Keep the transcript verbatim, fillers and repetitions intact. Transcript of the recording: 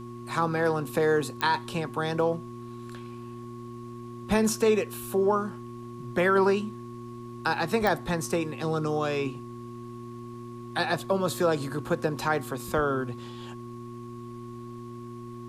how Maryland fares at Camp Randall. Penn State at four, barely. I think I have Penn State and Illinois. I almost feel like you could put them tied for third.